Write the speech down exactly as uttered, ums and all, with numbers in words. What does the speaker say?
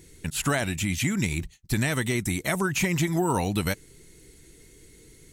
and strategies you need to navigate the ever-changing world of